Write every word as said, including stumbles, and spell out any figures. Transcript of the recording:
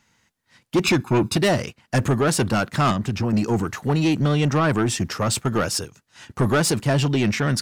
Get your quote today at Progressive dot com to join the over twenty-eight million drivers who trust Progressive. Progressive Casualty Insurance